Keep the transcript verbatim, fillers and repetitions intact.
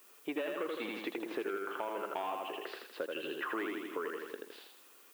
He then proceeds to consider common objects, such as a tree, for instance.